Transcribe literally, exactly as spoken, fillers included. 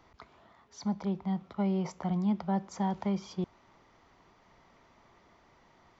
смотреть на твоей стороне двадцатая серия